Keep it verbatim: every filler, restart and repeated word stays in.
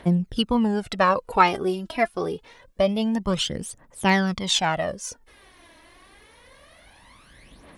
and people moved about quietly and carefully, bending the bushes, silent as shadows.